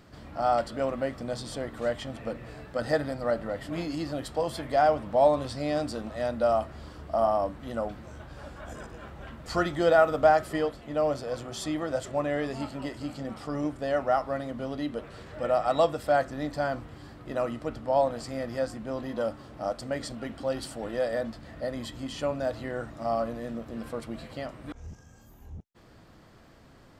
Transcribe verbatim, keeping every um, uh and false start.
uh, to be able to make the necessary corrections, but but headed in the right direction. He, he's an explosive guy with the ball in his hands, and and uh, uh, you know, pretty good out of the backfield. You know, as, as a receiver, that's one area that he can get he can improve there, route running ability. But but uh, I love the fact that anytime, you know, you put the ball in his hand, he has the ability to uh, to make some big plays for you, and and he's he's shown that here uh, in in the, in the first week of camp.